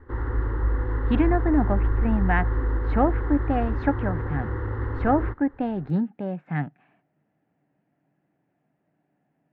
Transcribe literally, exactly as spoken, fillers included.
昼の部のご出演は笑福亭諸教さん、笑福亭銀平さん、